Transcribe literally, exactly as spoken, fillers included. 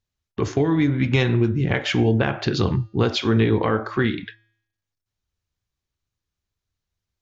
Before we begin with the actual baptism, let's renew our creed.